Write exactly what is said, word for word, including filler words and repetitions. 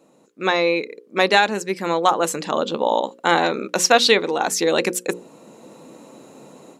my my dad has become a lot less intelligible, um, especially over the last year. Like it's, it's